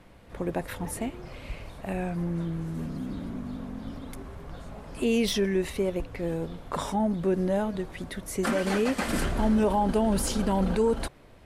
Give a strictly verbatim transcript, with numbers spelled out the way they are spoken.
pour le bac français. Euh, et je le fais avec euh, grand bonheur depuis toutes ces années, en me rendant aussi dans d'autres